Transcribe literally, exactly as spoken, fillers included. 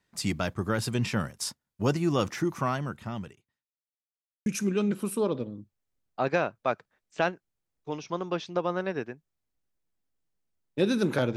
To you by Progressive Insurance. Whether you love true crime or comedy. üç milyon nüfusu var adamın. Aga bak sen konuşmanın başında bana ne dedin? Ne dedim kardeşim?